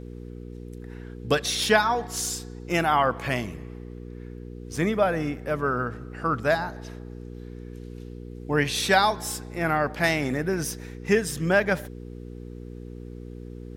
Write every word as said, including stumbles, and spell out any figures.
but shouts in our pain. Has anybody ever heard that? Where he shouts in our pain. It is his megaphone